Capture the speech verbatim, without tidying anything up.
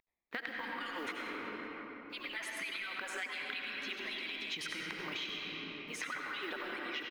Так был Крылов. Именно с целью оказания превентивной юридической помощи и сформулировано ниже